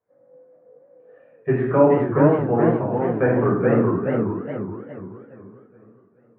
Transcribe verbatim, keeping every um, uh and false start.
His cult principles of favor, favor, favor, favor.